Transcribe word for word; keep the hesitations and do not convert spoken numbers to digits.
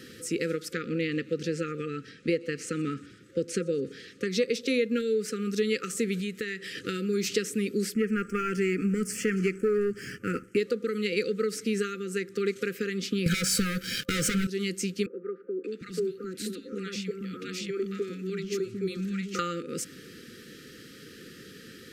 Evropská unie nepodřezávala větev sama pod sebou. Takže ještě jednou samozřejmě asi vidíte můj šťastný úsměv na tváři. Moc všem děkuju. Je to pro mě i obrovský závazek, tolik preferenčních hlasů. Samozřejmě cítím obrovskou úctu k našim, našim voličům, mým voličům.